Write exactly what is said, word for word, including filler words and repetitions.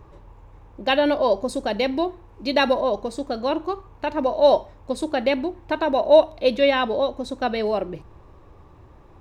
gadano o ko suka debbo, diɗaɓo o ko suka gorko, tataɓo o ko suka debbo, tataɓo o e joyaɓo o ko sukaɓe worɓe.